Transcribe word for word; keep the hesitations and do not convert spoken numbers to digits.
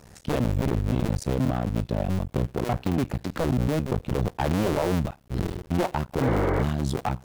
sikia ni vile vile nasema vita ya mapepo, lakini katika ulimwengu wa kiroho aliyewaumba pia ako na mawazo,